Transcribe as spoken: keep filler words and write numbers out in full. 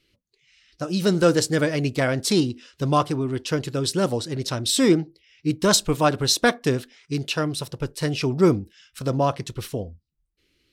Now, even though there's never any guarantee the market will return to those levels anytime soon, it does provide a perspective in terms of the potential room for the market to perform.